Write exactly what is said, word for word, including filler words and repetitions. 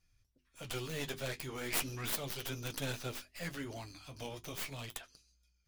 A delayed evacuation resulted in the death of everyone aboard the flight.